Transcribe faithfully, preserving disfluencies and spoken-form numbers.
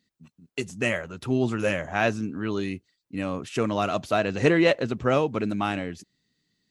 it's there. The tools are there. Hasn't really, you know, shown a lot of upside as a hitter yet, as a pro, but in the minors,